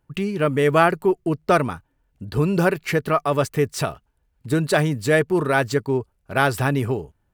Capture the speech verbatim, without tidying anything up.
कुटी र मेवाडको उत्तरमा धुन्धर क्षेत्र अवस्थित छ, जुन चाहिँ जयपुर राज्यको राजधानी हो।